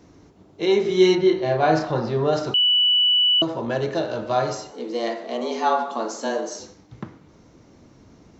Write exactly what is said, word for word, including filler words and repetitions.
A V A did advise consumers to for medical advice if they have any health concerns.